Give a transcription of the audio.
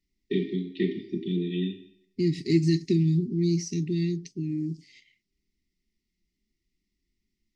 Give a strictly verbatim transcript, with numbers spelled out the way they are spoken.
quelque, quelque part derrière. Eff- Exactement, oui, ça doit être. euh,